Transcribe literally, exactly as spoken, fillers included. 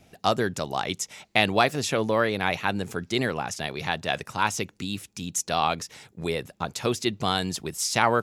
other delights. And wife of the show, Lori, and I had them for dinner last night. We had uh, the classic beef Dietz dogs with on toasted buns with sour